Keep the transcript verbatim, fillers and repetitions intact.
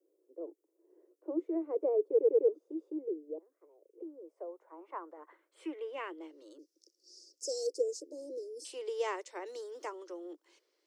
行动，同时还在救救西西里沿海另一艘船上的叙利亚难民。在九十八名叙利亚船民当中，